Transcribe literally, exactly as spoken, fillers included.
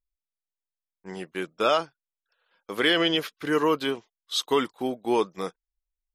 Не беда. Времени в природе сколько угодно.